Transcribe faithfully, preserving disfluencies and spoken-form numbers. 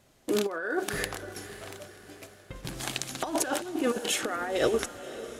work. I'll definitely give it a try. It looks